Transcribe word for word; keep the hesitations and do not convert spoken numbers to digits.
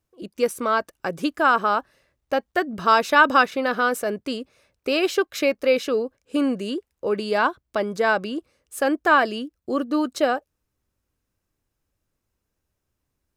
इत्यस्मात् अधिकाः तत्तद्भाषाभाषिणः सन्ति, तेषु क्षेत्रेषु हिन्दी, ओडिया, पञ्जाबी, सन्ताली, उर्दू च